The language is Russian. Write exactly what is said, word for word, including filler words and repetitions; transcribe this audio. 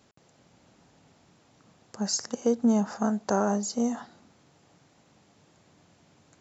последняя фантазия